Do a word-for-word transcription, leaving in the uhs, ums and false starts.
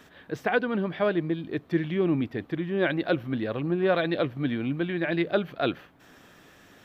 استعادوا منهم حوالي مل... تريليون ومئتين. تريليون يعني ألف مليار، المليار يعني ألف مليون، المليون يعني ألف ألف.